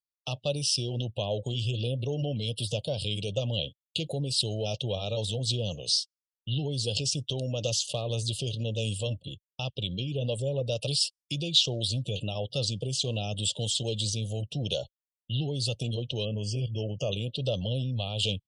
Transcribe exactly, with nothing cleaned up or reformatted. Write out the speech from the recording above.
Apareceu no palco e relembrou momentos da carreira da mãe, que começou a atuar aos onze anos. Luísa recitou uma das falas de Fernanda em Vamp, a primeira novela da atriz, e deixou os internautas impressionados com sua desenvoltura. Luísa tem oito anos e herdou o talento da mãe em imagem,